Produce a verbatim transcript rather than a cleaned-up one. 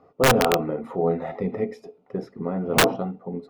Meine haben empfohlen, den Text des Gemeinsamen Standpunkts